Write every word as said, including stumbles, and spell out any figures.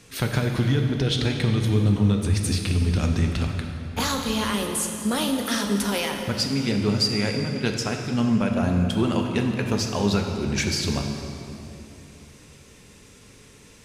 verkalkuliert mit der Strecke und es wurden dann hundertsechzig Kilometer an dem Tag. R B R eins, mein Abenteuer. Maximilian, du hast dir ja immer wieder Zeit genommen, bei deinen Touren auch irgendetwas Außergewöhnliches zu machen.